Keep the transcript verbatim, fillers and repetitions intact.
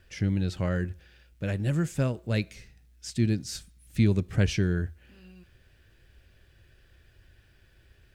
Truman is hard, but I never felt like students feel the pressure.